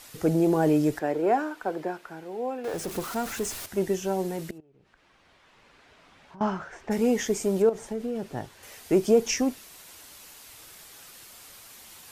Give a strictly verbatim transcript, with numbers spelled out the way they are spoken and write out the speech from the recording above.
Поднимали якоря, когда король, запыхавшись, прибежал на берег. «Ах, старейший сеньор совета, ведь я чуть